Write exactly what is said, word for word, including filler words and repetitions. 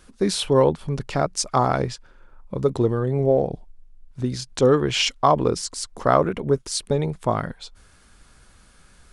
they swirled from the cat's eyes of the glimmering wall, these dervish obelisks crowded with spinning fires.